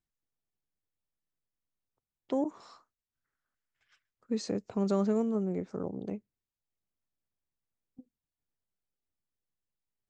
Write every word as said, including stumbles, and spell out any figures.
또? 글쎄, 당장 생각나는 게 별로 없네.